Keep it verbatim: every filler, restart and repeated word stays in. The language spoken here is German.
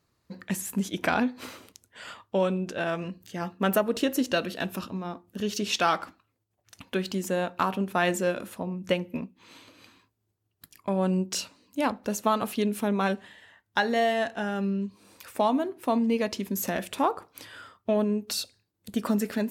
es ist nicht egal. Und ähm, ja, man sabotiert sich dadurch einfach immer richtig stark durch diese Art und Weise vom Denken. Und ja, das waren auf jeden Fall mal alle ähm, Formen vom negativen Self-Talk. Und die Konsequenzen